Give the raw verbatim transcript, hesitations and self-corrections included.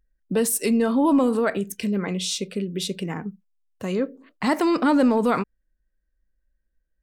بس إنه هو موضوع يتكلم عن الشكل بشكل عام. طيب هذا هذا موضوع